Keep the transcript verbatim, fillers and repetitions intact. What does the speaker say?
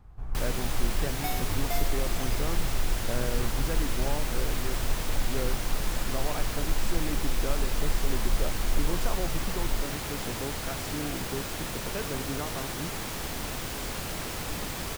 Euh, donc, euh, Camille, Guillaume C P A point com, euh, vous allez voir, euh, le, le, il va y avoir la chronique sur les bêtas, le texte sur les bêtas. Il va aussi avoir beaucoup d'autres chroniques sur d'autres ratios, d'autres trucs que peut-être vous avez déjà entendu.